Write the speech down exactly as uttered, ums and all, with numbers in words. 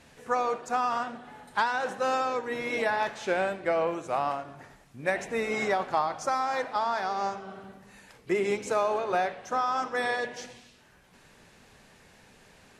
Proton as the reaction goes on. Next, the alkoxide ion, being so electron rich,